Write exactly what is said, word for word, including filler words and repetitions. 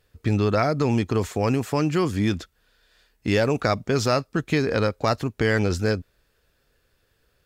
pendurada, um microfone e um fone de ouvido. E era um cabo pesado porque era quatro pernas, né?